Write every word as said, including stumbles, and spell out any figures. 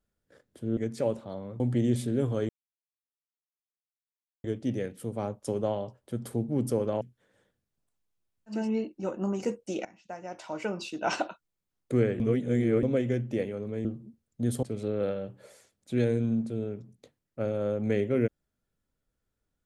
就是一个教堂，从比利时任何一个地点出发，走到就徒步走到，相当于有那么一个点是大家朝圣去的。对，有有那么一个点，有那么一你说就是这边就是呃每个人